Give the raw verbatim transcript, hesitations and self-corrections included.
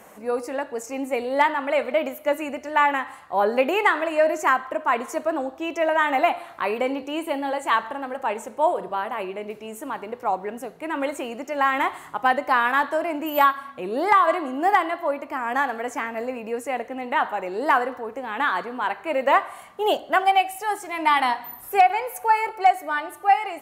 ഉപയോഗിച്ചുള്ള ക്വസ്റ്റ്യൻസ് എല്ലാം നമ്മൾ എവിടെ ഡിസ്കസ് ചെയ്തിട്ടുള്ളതാണ്? ഓൾറെഡി നമ്മൾ ഈ ഒരു ചാപ്റ്റർ പഠിച്ചപ്പോൾ നോക്കിയിട്ടുള്ളതാണ് അല്ലേ? ഐഡൻറ്റിറ്റീസ് എന്നുള്ള ചാപ്റ്റർ നമ്മൾ പഠിച്ചപ്പോൾ ഒരുപാട് ഐഡൻറ്റിറ്റീസും അതിൻ്റെ പ്രോബ്ലംസും ഒക്കെ നമ്മൾ ചെയ്തിട്ടുള്ളതാണ്. അപ്പോൾ അത് കാണാത്തവർ എന്ത് ചെയ്യുക? എല്ലാവരും ഇന്ന് തന്നെ പോയിട്ട് കാണുക. നമ്മുടെ ചാനലിൽ വീഡിയോസ് കിടക്കുന്നുണ്ട്. അപ്പോൾ അതെല്ലാവരും പോയിട്ട് കാണുക, ആരും മറക്കരുത്. ഇനി നമുക്ക് നെക്സ്റ്റ് ക്വസ്റ്റ്യൻ എന്താണ്? Seven square plus one square